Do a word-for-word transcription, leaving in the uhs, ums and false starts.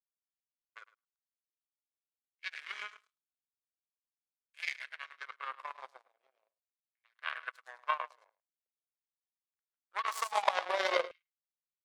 What are some of my regular